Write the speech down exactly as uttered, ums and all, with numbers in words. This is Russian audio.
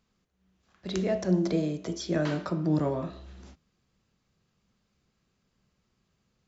Привет, Андрей, Татьяна Кабурова.